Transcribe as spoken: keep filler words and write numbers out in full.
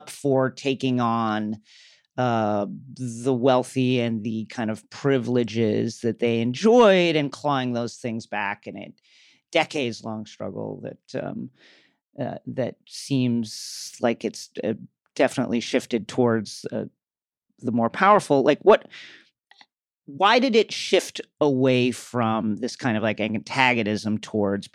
for taking on uh, the wealthy and the kind of privileges that they enjoyed and clawing those things back in a decades-long struggle that um, uh, that seems like it's uh, definitely shifted towards uh, the more powerful. Like what? Why did it shift away from this kind of like antagonism towards